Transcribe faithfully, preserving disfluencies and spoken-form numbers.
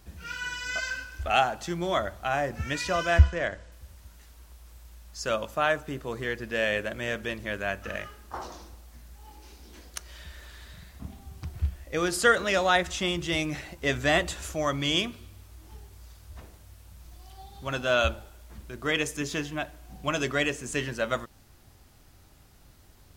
Ah, two more. I missed y'all back there. So, five people here today that may have been here that day. It was certainly a life-changing event for me. One of the the greatest decision, one of the greatest decisions I've ever